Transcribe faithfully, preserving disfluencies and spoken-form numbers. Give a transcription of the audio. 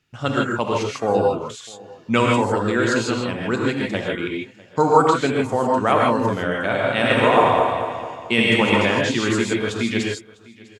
one hundred published choral works. Known for her lyricism and rhythmic integrity, her works have been performed throughout North America and abroad. In twenty ten, she received the prestigious